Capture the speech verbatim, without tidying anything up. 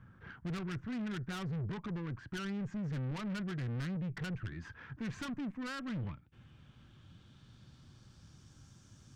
With over three hundred thousand bookable experiences in one hundred ninety countries, there's something for everyone.